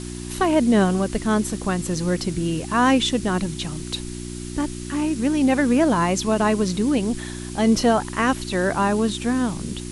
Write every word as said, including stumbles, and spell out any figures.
If I had known what the consequences were to be, I should not have jumped. But I really never realized what I was doing until after I was drowned.